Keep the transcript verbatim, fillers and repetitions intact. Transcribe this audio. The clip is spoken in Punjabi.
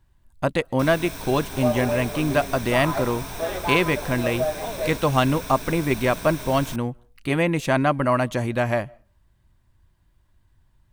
ਅਤੇ ਉਨ੍ਹਾਂ ਦੀ ਖੋਜ ਇੰਜਣ ਰੈਂਕਿੰਗ ਦਾ ਅਧਿਐਨ ਕਰੋ ਇਹ ਵੇਖਣ ਲਈ ਕਿ ਤੁਹਾਨੂੰ ਆਪਣੀ ਵਿਗਿਆਪਨ ਪਹੁੰਚ ਨੂੰ ਕਿਵੇਂ ਨਿਸ਼ਾਨਾ ਬਣਾਉਣਾ ਚਾਹੀਦਾ ਹੈ।